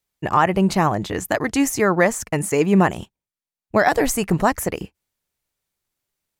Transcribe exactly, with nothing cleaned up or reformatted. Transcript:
and auditing challenges that reduce your risk and save you money. Where others see complexity,